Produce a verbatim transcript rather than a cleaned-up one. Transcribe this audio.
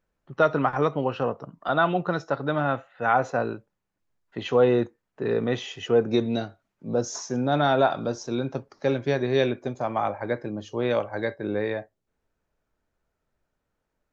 بتاعت المحلات مباشرة. انا ممكن استخدمها في عسل، في شوية مش شوية جبنة. بس ان انا لا، بس اللي انت بتتكلم فيها دي هي اللي بتنفع مع الحاجات المشوية والحاجات اللي هي